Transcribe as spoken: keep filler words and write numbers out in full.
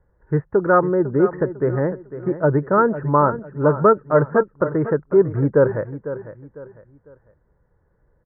Histogram में देख सकते हैं कि अधिकांश मान लगभग अड़सठ प्रतिशत के भीतर है।